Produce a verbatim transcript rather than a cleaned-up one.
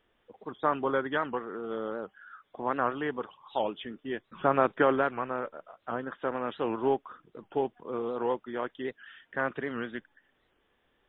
xursand bo'ladigan bir quvonarli bir hol, chunki san'atkorlar mana ayniqsa mana shu rock, pop rock yoki country music